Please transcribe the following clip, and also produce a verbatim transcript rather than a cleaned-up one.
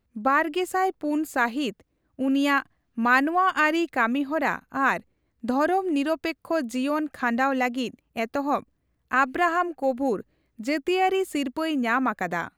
ᱵᱟᱨᱜᱮᱥᱟᱭ ᱯᱩᱱ ᱥᱟᱹᱦᱤᱛ ᱩᱱᱤᱭᱟᱜ ᱢᱟᱱᱚᱣᱟ ᱟᱹᱨᱤ ᱠᱟᱹᱢᱤᱦᱚᱨᱟ ᱟᱨ ᱫᱷᱚᱨᱚᱢ ᱱᱤᱨᱚᱯᱮᱠᱠᱷᱚ ᱡᱤᱭᱚᱱ ᱠᱷᱟᱸᱰᱟᱣ ᱞᱟᱹᱜᱤᱫ ᱮᱛᱚᱦᱚᱵ ᱟᱵᱨᱟᱦᱟᱢ ᱠᱳᱵᱷᱩᱨ ᱡᱟᱹᱛᱤᱭᱟᱹᱨᱤ ᱥᱤᱨᱯᱟᱹᱭ ᱧᱟᱢ ᱟᱠᱟᱫᱟ ᱾